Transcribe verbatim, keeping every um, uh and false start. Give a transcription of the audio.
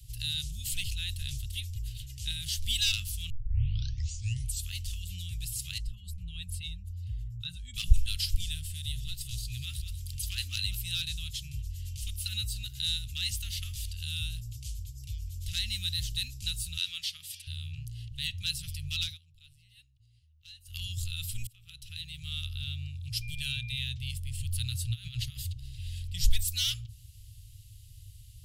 äh, beruflich Leiter im Vertrieb, äh, Spieler von zweitausendneun bis zweitausendneunzehn, also über hundert Spiele für die Holzpfosten gemacht, zweimal im Finale der deutschen Futsal-Meisterschaft, äh, Teilnehmer der Studentennationalmannschaft, ähm, Weltmeisterschaft in Malaga und Brasilien, als auch äh, fünffacher Teilnehmer ähm, und Spieler der D F B-Futsal-Nationalmannschaft. Die Spitznamen: